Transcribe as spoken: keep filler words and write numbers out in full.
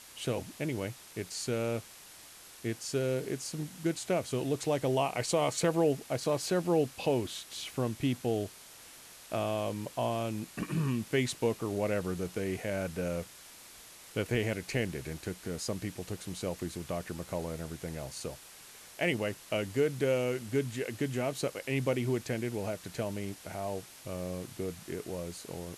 So anyway, it's uh, it's uh, it's some good stuff. So it looks like a lot. I saw several. I saw several posts from people um, on Facebook or whatever that they had uh, that they had attended, and took uh, some people took some selfies with Doctor McCullough and everything else. So anyway, uh, good uh, good good job. So anybody who attended will have to tell me how uh, good it was, or